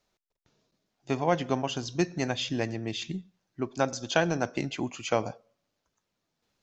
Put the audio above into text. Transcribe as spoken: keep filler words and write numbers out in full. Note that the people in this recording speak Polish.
Wywołać go może zbytnie nasilenie myśli lub nadzwyczajne napięcie uczuciowe.